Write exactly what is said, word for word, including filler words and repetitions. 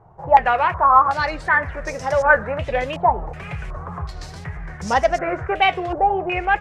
यह दावा कहा हमारी सांस्कृतिक धरोहर जीवित रहनी चाहिए। मध्य प्रदेश के बैतूल में ईवीएम